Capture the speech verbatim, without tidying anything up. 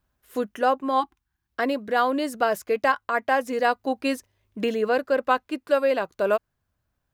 फुटलो मॉप आनी brownies basket आटा झीरा कुकीज डिलिव्हर करपाक कितलो वेळ लागतलो ?